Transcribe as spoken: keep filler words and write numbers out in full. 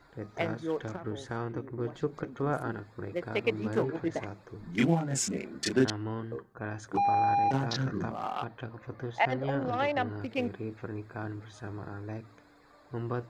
Kita sudah berusaha untuk membujuk kedua anak mereka kembali bersatu. Namun, keras kepala Reta tetap pada keputusannya untuk mengakhiri pernikahan bersama Alex, membuat